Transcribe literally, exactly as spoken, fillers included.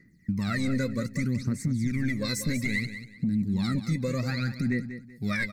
ಬಾಯಿಂದ ಬರ್ತಿರೋ ಹಸಿ ಈರುಳ್ಳಿ ವಾಸನೆಗೆ ನಂಗೆ ವಾಂತಿ ಬರೋ ಹಾಗಾಗ್ತಿದೆ.